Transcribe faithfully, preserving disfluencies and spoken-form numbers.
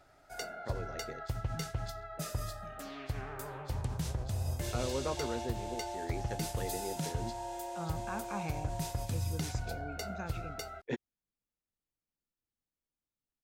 Probably like it. Uh, what about the Resident Evil series? Have you played any of them? Um, I, I have. It's really scary. Sometimes you can